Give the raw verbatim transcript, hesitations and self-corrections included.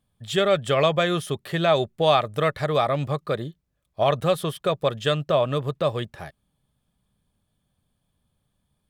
ରାଜ୍ୟର ଜଳବାୟୁ ଶୁଖିଲା ଉପଆର୍ଦ୍ରଠାରୁ ଆରମ୍ଭ କରି ଅର୍ଦ୍ଧଶୁଷ୍କ ପର୍ଯ୍ୟନ୍ତ ଅନୁଭୂତ ହୋଇଥାଏ ।